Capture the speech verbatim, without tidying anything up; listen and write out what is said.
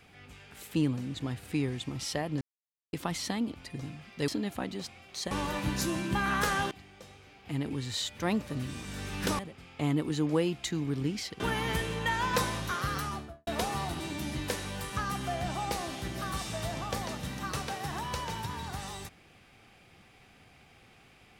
feelings, my fears, my sadness, if I sang it to them. They listen if I just sang it. And it was a strengthening, and it was a way to release it.